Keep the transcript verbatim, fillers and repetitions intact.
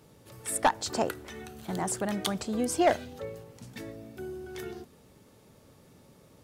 Scotch tape, and that's what I'm going to use here.